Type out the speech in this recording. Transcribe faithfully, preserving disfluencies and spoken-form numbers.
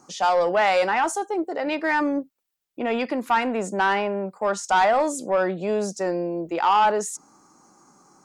shallow way. And I also think that Enneagram, you know, you can find these nine core styles were used in the oddest